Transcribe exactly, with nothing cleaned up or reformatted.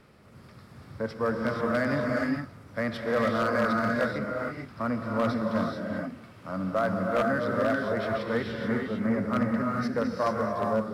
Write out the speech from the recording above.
Pittsburgh, Pennsylvania. Paintsville and Inez, Kentucky. Huntington, Washington. I'm inviting the governors of the Appalachian State to meet with me in Huntington to discuss problems of